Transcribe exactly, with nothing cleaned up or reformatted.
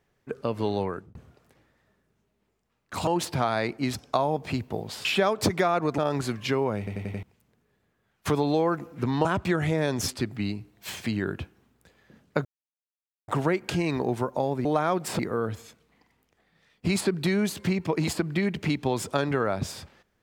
of the Lord. Most High is all peoples. Shout to God with songs of joy. For the Lord, the clap your hands to be feared. A great king over all the clouds of the earth. He subdues people, he subdued peoples under us.